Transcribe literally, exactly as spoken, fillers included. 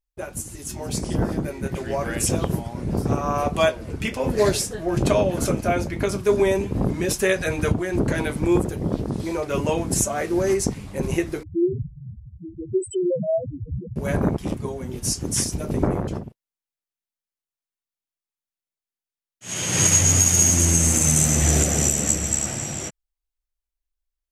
That's it's more scary than the, the water itself. Uh, but people were were told sometimes because of the wind, missed it, and the wind kind of moved, the, you know, the load sideways and hit the crew. Wet and keep going. It's it's nothing major.